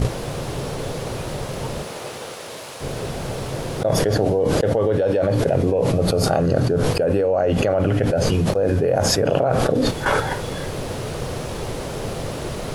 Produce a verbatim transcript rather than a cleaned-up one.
No, es que ese juego, ese juego ya llevan esperando muchos años. Yo ya llevo ahí quemando el G T A cinco desde hace rato.